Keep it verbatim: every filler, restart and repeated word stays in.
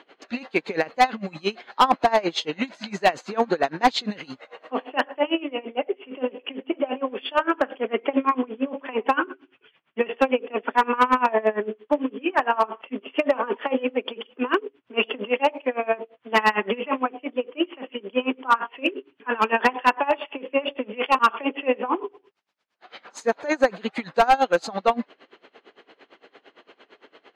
explique que la terre mouillée empêche l'utilisation de la machinerie. Pour certains, c'est une difficulté d'aller au champ parce qu'il y avait tellement mouillé au printemps. Le sol était vraiment euh, pas mouillé, alors c'est difficile de rentrer avec l'équipement. Mais je te dirais que la deuxième moitié de l'été, ça s'est bien passé. Alors le rattrapage s'est fait, je te dirais, en fin de saison. Certains agriculteurs sont donc